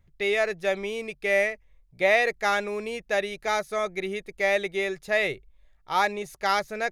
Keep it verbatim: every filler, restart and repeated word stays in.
hectare जमीनकेँ गैर कानूनी तरीका सँ गृहीत कयल गेल छै आ निष्कासनक